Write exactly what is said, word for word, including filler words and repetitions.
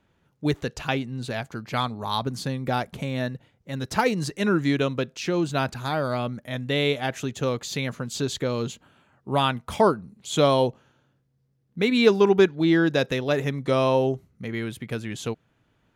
with the Titans after John Robinson got canned, and the Titans interviewed him but chose not to hire him, and they actually took San Francisco's Ron Carton. So maybe a little bit weird that they let him go. Maybe it was because he was so